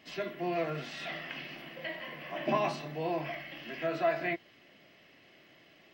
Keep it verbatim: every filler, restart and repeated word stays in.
Simple as possible, because I think